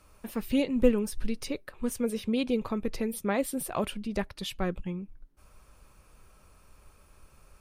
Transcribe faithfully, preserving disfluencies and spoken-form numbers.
Bei der verfehlten Bildungspolitik muss man sich Medienkompetenz meistens autodidaktisch beibringen.